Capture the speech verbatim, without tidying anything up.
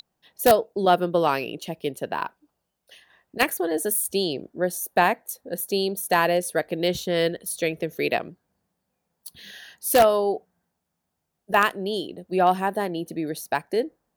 So love and belonging, check into that. Next one is esteem, respect, esteem, status, recognition, strength, and freedom. So that need, we all have that need to be respected,